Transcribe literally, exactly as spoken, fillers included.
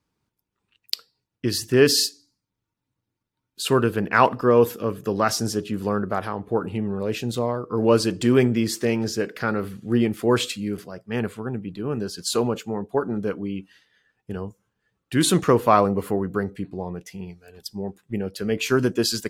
Is this sort of an outgrowth of the lessons that you've learned about how important human relations are? Or was it doing these things that kind of reinforced to you of like, man, if we're going to be doing this, it's so much more important that we, you know, do some profiling before we bring people on the team. And it's more, you know, to make sure that this is the